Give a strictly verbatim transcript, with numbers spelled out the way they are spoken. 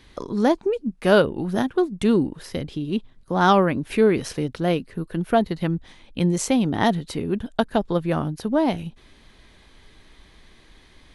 "Let me go, that will do," said he, glowering furiously at Lake, who confronted him in the same attitude a couple of yards away.